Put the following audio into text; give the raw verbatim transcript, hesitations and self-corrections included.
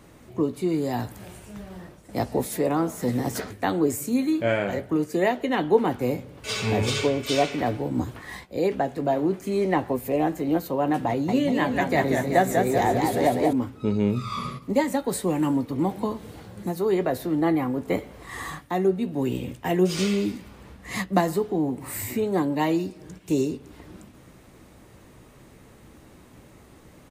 clôture ya ya conférence na tango esili eh. clôture ki na Goma te ba clôture ki na Goma e bato ba uti na conférence nyonso wana ba ye na kati ya résidence ya biso ya Goma mhm ndia za ko sura na moto moko nazo yeba sura nani yango te alobi boye alobi bazoko finga ngai te